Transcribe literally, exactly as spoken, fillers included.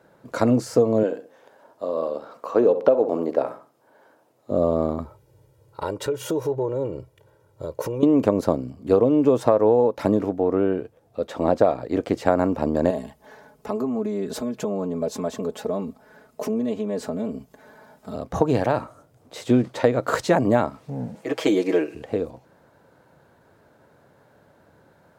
가능성을 어, 거의 없다고 봅니다. 어, 안철수 후보는 어, 국민 경선, 여론조사로 단일 후보를 어, 정하자 이렇게 제안한 반면에 방금 우리 성일종 의원님 말씀하신 것처럼 국민의힘에서는 어, 포기해라. 지지율 차이가 크지 않냐. 음. 이렇게 얘기를 해요.